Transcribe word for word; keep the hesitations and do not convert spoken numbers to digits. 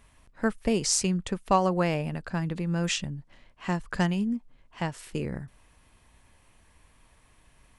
Her face seemed to fall away in a kind of emotion, half cunning, half fear.